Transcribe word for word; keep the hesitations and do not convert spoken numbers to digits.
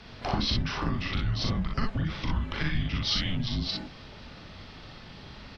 Press trophies, and every third page it seems is